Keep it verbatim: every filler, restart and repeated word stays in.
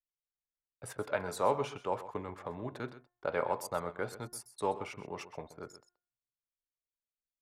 Es wird eine sorbische Dorfgründung vermutet, da der Ortsname Gößnitz sorbischen Ursprungs ist.